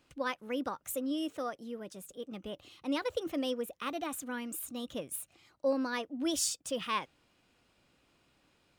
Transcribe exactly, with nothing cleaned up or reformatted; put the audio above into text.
white Reeboks, and you thought you were just eating a bit. And the other thing for me was Adidas Rome sneakers, or my wish to have.